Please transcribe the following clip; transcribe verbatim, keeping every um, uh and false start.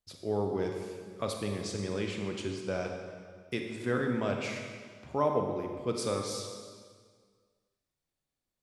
or with us being a simulation, which is that it very much probably puts us